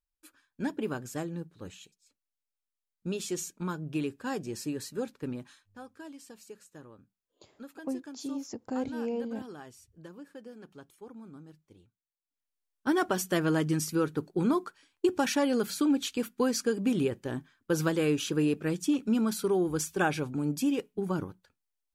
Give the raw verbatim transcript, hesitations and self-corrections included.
на Привокзальную площадь. Миссис МакГилликади с ее свертками толкали со всех сторон. Но в конце Уйти концов загорели. Она добралась до выхода на платформу номер три. Она поставила один сверток у ног и пошарила в сумочке в поисках билета, позволяющего ей пройти мимо сурового стража в мундире у ворот.